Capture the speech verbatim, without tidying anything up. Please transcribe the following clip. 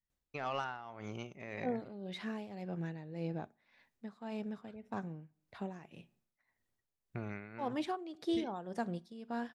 เงาลาวอย่างนี้เออเออเออใช่อะไรประมาณนั้นเลยแบบไม่ค่อยไม่ค่อยได้ฟังเท่าไหร่อืมอ๋อไม่ชอบนิกกี้พี่ เหรอรู้จักนิกกี้ป่ะ